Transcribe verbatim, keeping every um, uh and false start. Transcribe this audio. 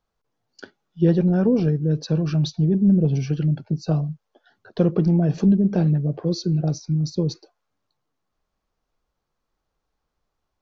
Ядерное оружие является оружием с невиданным разрушительным потенциалом, который поднимает фундаментальные вопросы нравственного свойства.